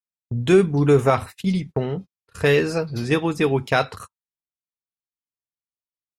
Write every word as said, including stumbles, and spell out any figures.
deux boulevard Philippon, treize, zéro zéro quatre,